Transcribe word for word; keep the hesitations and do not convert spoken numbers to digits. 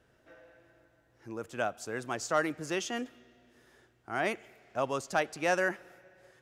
and lift it up. So there's my starting position. All right, elbows tight together.